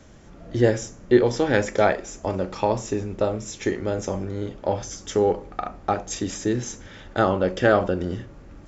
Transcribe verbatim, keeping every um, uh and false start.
yes it also has guides on the cause symptoms treatments of knee osteoarthritis and on the care of the knee